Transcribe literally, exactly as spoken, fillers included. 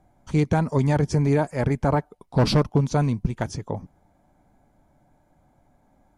Teknologietan oinarritzen dira herritarrak kosorkuntzan inplikatzeko.